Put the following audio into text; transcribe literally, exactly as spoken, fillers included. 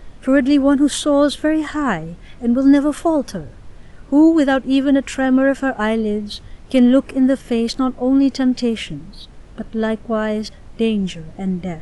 Thirdly, one who soars very high and will never falter, who, without even a tremor of her eyelids, can look in the face not only temptations, but likewise danger and death.